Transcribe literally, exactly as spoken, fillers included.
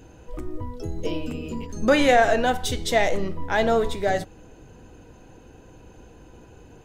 Hey. But yeah, enough chit chatting. I know what you guys